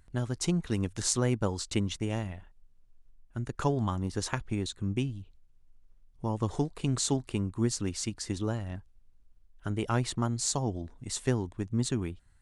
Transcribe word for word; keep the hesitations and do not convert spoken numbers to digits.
Now the tinkling of the sleigh bells tinge the air, and the coalman is as happy as can be, while the hulking, sulking grizzly seeks his lair, and the Iceman's soul is filled with misery.